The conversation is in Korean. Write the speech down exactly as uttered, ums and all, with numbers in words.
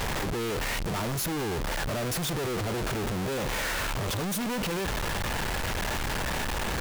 그 만수라는 수식어를 받을 그럴 텐데 어, 전술을 계획